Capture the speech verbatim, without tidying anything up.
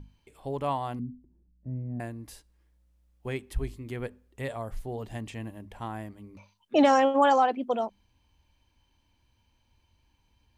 hold on and wait till we can give it, it our full attention and time. And you know, and what a lot of people don't